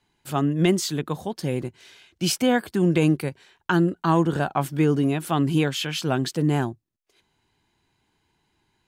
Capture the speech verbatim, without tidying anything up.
van menselijke godheden, die sterk doen denken aan oudere afbeeldingen van heersers langs de Nijl.